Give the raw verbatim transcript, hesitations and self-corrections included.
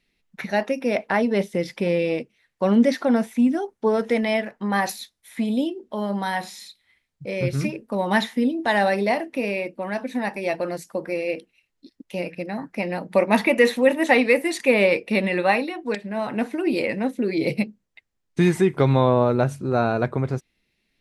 Fíjate que hay veces que con un desconocido puedo tener más feeling o más, eh, Ujú. sí, como más feeling para bailar que con una persona que ya conozco que, que, que no, que no. Por más que te esfuerces, hay veces que, que en el baile pues no, no fluye, no fluye. Sí, sí, sí, como las, la, la conversación.